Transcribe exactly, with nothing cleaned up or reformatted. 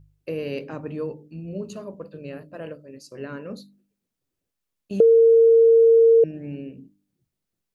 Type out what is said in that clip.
eh, abrió muchas oportunidades para los venezolanos y mm,